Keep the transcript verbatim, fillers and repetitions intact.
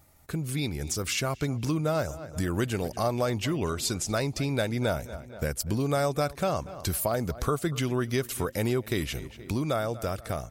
Convenience of shopping Blue Nile, the original online jeweler since nineteen ninety-nine. That's Blue Nile dot com to find the perfect jewelry gift for any occasion. Blue Nile dot com.